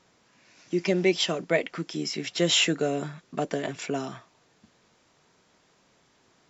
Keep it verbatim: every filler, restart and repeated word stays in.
You can bake Shortbread Cookies with just sugar butter and flour.